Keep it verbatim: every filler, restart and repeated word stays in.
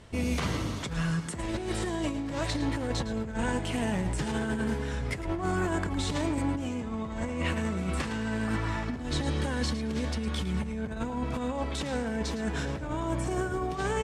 ชีวิตที่คิดให้เราพบเจอเจอ